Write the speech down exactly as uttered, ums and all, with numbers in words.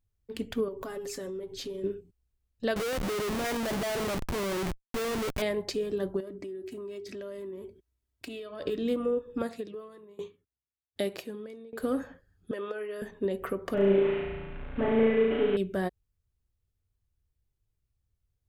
ki two kansa me cin. Lagwe odilo man ma dano mapol lwongo ni en tye lagwe odilo ki ngec loyo-ni, kiyiko i limu ma kilwongo ni Ecumenical Memorial Necropolis ma neno ki i bad